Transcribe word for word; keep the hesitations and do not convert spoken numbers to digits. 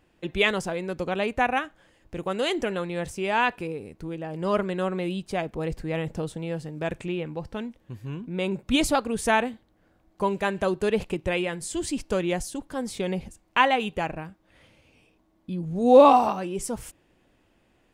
el piano sabiendo tocar la guitarra, pero cuando entro en la universidad, que tuve la enorme, enorme dicha de poder estudiar en Estados Unidos, en Berkeley, en Boston, uh-huh. me empiezo a cruzar con cantautores que traían sus historias, sus canciones a la guitarra. Y wow, y eso